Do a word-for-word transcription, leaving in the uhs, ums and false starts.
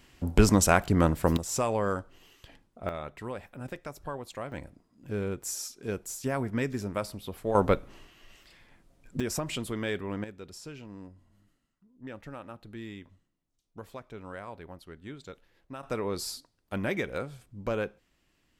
business acumen from the seller uh, to really, and I think that's part of what's driving it. It's, it's, yeah, we've made these investments before, but the assumptions we made when we made the decision, you know, turned out not to be reflected in reality once we had used it. Not that it was a negative, but it,